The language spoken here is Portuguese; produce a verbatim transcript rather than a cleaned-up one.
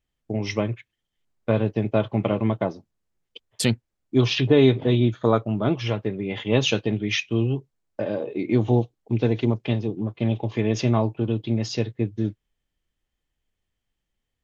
com os bancos para tentar comprar uma casa. Sim. Eu cheguei a ir falar com bancos, já tendo I R S, já tendo isto tudo. Uh, eu vou cometer aqui uma pequena, uma pequena inconfidência. Na altura eu tinha cerca de